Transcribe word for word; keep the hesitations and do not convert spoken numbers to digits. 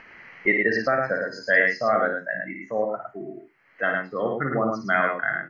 It is better to stay silent and be thought a fool than to open one's mouth and